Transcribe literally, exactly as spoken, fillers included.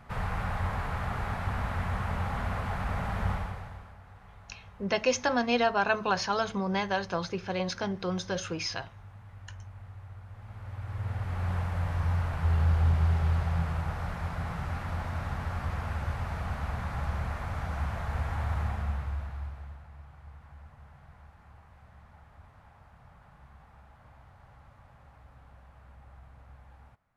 D'aquesta manera va reemplaçar les monedes dels diferents cantons de Suïssa.